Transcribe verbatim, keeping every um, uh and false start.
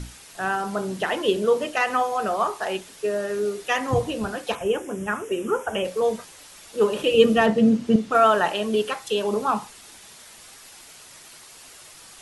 à, mình trải nghiệm luôn cái cano nữa, tại uh, cano khi mà nó chạy á, mình ngắm biển rất là đẹp luôn. Ví dụ khi em ra Vin, Vinpearl là em đi cáp treo đúng không,